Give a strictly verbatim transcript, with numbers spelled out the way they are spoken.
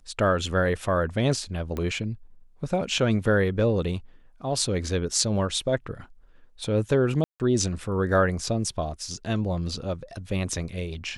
Stars very far advanced in evolution, without showing variability, also exhibit similar spectra, so that there is much reason for regarding sunspots as emblems of advancing age.